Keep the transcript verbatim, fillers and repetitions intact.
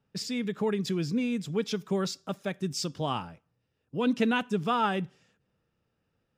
received according to his needs, which of course affected supply. One cannot divide